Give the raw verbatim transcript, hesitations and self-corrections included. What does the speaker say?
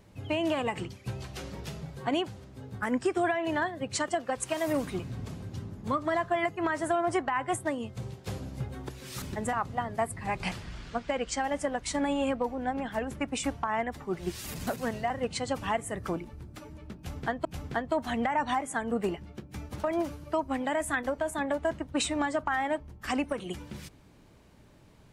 पेंग यायला लागली आणि आणखी थोड्या वेळी ना रिक्षाच्या गचक्याने मी उठले. मग मला कळलं की माझ्याजवळ माझी बॅगच नाहीये. आणि जर आपला अंदाज खरा ठरला मग त्या रिक्षावाल्याचं लक्ष नाहीये हे बघून ना मी हळूच ती पिशवी पायानं फोडली. मग भंडारा रिक्षाच्या बाहेर सरकवली आणि तो आणि तो भंडारा बाहेर सांडू दिला. पण तो भंडारा सांडवता सांडवता ती पिशवी माझ्या पायानं खाली पडली.